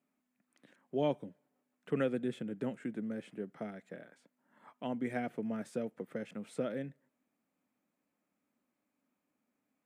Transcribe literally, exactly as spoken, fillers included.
Welcome to another edition of Don't Shoot the Messenger podcast. On behalf of myself, Professional Sutton,